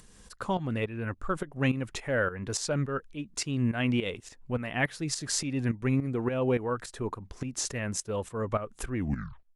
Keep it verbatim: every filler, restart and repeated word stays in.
culminated in a perfect reign of terror in December eighteen ninety-eight, when they actually succeeded in bringing the railway works to a complete standstill for about three weeks.